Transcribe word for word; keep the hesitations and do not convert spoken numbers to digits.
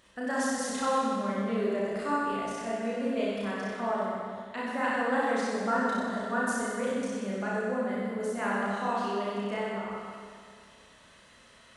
And thus Mister Tulkinghorn knew that the copyist had really been Captain Hawdon, and that the letters in the bundle had once been written to him by the woman who was now the haughty Lady Dedlock.